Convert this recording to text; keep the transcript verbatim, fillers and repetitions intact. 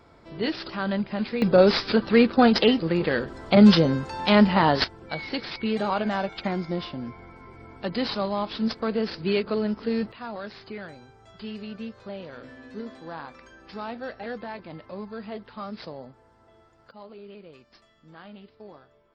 This Town and Country boasts a three point eight liter engine, and has a six-speed automatic transmission. Additional options for this vehicle include power steering, D V D player, roof rack, driver airbag and overhead console. Call eight eight eight, nine eight four,